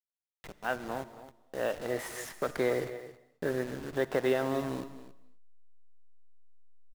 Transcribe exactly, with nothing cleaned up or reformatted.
más, ¿no? Eh, es porque eh, requerían un,